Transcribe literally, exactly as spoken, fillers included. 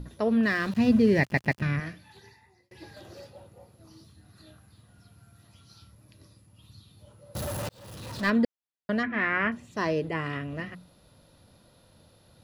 ต้มน้ำให้เดือดนะคะน้ำเดือดแล้วนะคะใส่ด่างนะคะ